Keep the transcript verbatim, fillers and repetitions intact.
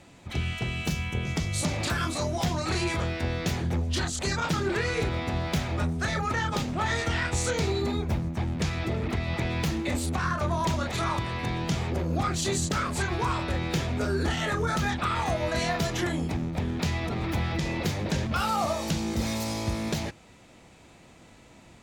Sometimes I wanna leave, just give up and leave, but they will never play that scene. In spite of all the talking, once she starts and walking, the lady will be all they ever dream. Oh,